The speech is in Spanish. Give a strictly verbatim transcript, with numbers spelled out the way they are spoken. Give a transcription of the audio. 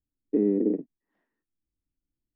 Eh,